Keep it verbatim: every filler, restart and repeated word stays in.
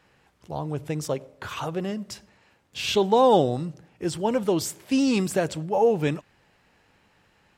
along with things like covenant. Shalom is one of those themes that's woven